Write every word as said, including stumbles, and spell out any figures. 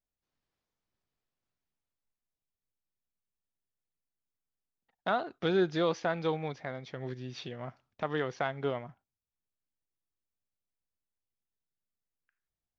啊，不是只有三周目才能全部集齐吗？它不是有三个吗？